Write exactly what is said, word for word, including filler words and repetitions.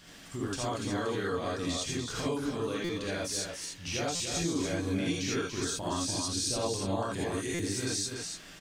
We were talking earlier about these two COVID-related deaths, just two, and the knee-jerk response is to sell the market. Is this